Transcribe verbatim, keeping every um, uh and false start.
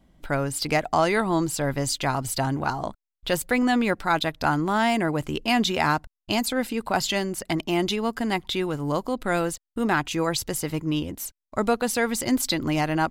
pros to get all your home service jobs done well. Just bring them your project online or with the Angie app, answer a few questions, and Angie will connect you with local pros who match your specific needs. Or book a service instantly at an